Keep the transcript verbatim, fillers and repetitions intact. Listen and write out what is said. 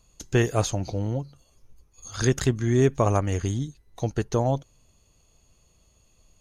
paie à son compte, rétribuée par la mairie, compétente